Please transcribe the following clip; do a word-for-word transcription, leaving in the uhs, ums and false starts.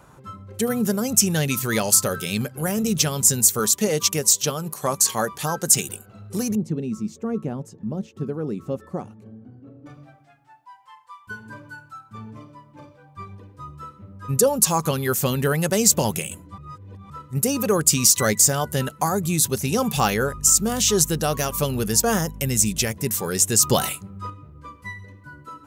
During the nineteen ninety-three All-Star Game, Randy Johnson's first pitch gets John Kruk's heart palpitating, leading to an easy strikeout, much to the relief of Kruk. Don't talk on your phone during a baseball game. David Ortiz strikes out, then argues with the umpire, smashes the dugout phone with his bat, and is ejected for his display.